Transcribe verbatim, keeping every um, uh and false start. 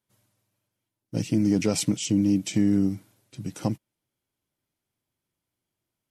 making the adjustments you need to to be comfortable.